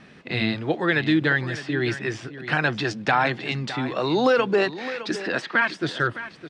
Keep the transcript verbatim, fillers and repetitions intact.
And what we're going to do during this series is kind of just dive into a little bit, just scratch the surface